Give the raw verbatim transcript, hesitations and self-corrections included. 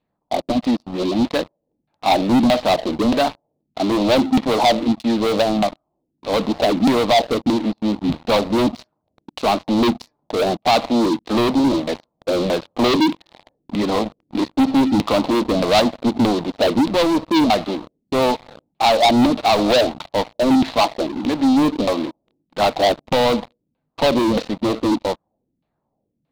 activities related are leaders are together. I mean, when people have issues over or disagree over certain issues, it doesn't translate to party exploding and exploding. You know, the species will continue to right, people will disagree, but we still agree. So I am not aware of any fashion, maybe you tell me, that has called for the resignation of